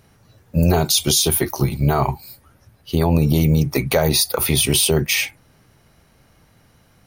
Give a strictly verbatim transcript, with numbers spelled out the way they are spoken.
Not specifically, no. He only gave me the geist of his research.